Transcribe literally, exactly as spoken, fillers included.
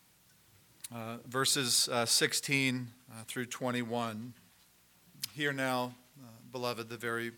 Uh, verses uh, sixteen uh, through twenty-one. Hear now, uh, beloved, the very